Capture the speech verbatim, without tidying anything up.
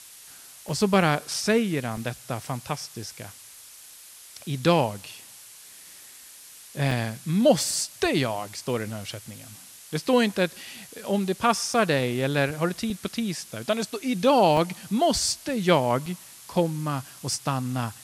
Och så bara säger han detta fantastiska. Idag eh, måste jag, står det i den här översättningen. Det står inte att om det passar dig eller har du tid på tisdag. Utan det står idag måste jag komma och stanna